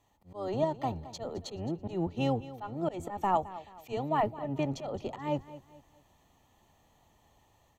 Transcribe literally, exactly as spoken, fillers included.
Với cảnh chợ chính điều hưu, vắng người ra vào, phía ngoài khuôn viên chợ thì ai